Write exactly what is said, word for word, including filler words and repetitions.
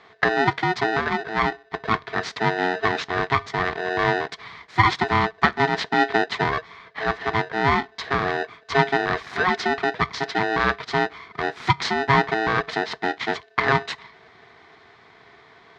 and looking to eliminate the podcasting elsewhere. That's why I'm around. First of all, I want to speak to have had a great time taking my flight and complexity marketing and fixing broken marketing speeches out